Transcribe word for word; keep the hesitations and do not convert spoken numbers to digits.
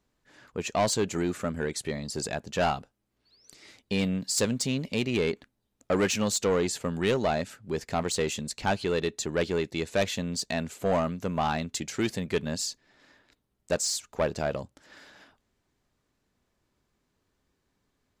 which also drew from her experiences at the job. In seventeen eighty-eight, original stories from real life with conversations calculated to regulate the affections and form the mind to truth and goodness. That's quite a title.